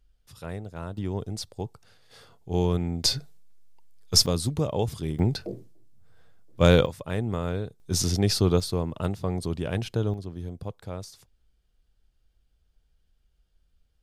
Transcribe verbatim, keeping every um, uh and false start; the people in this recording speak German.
Freien Radio Innsbruck und es war super aufregend, weil auf einmal ist es nicht so, dass du am Anfang so die Einstellung, so wie im Podcast,